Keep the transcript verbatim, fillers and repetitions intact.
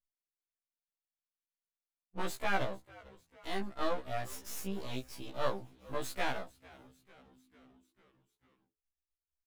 Moscato. M O S C A T O. Moscato.